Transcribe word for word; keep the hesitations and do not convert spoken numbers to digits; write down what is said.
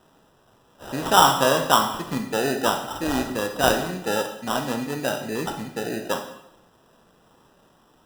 时尚和纺织品博物馆是一个在英国南伦敦的流行博物馆。